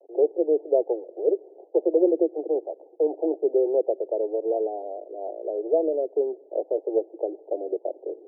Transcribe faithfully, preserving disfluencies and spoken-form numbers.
trebuie să dea concurs, o să vedem tot într-un fac. În funcție de nota pe care o vor lua la, la, la examen, atunci așa se vor fi calificat mai departe.